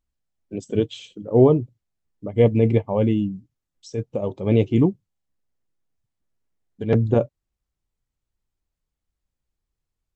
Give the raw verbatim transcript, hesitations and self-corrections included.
الاسترتش الاول، بعد كده بنجري حوالي ستة او تمانية كيلو. بنبدا